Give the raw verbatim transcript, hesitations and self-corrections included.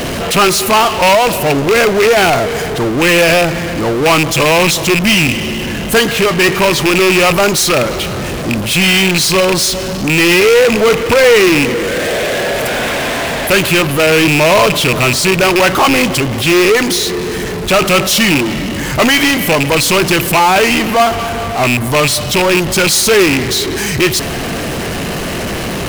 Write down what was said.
Transfer us from where we are to where you want us to be. Thank you because we know you have answered. In Jesus' name we pray. Thank you very much. You can see that we're coming to James chapter two. I'm reading from verse twenty-five and verse twenty-six. It's